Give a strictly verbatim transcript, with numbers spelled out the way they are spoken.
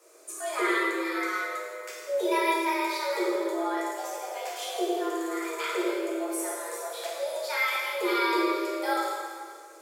Wala na. Kinalanta na siya ng lubos kasi nag-usually yung mga anak niya po sa mga social media, ganyan. So,